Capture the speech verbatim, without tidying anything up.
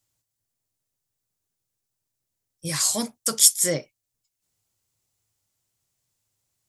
いや、ほんときつい。